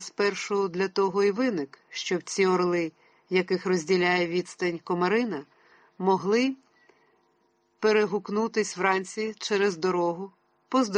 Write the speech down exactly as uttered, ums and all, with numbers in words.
спершу для того і виник, щоб ці орли, яких розділяє відстань Комарина, могли перегукнутись вранці через дорогу, поздоровитися